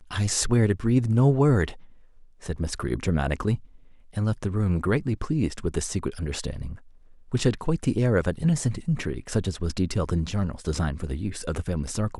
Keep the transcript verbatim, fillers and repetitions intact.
"I swear to breathe no word," said Miss Greeb dramatically, and left the room greatly pleased with this secret understanding, which had quite the air of an innocent intrigue such as was detailed in journals designed for the use of the family circle.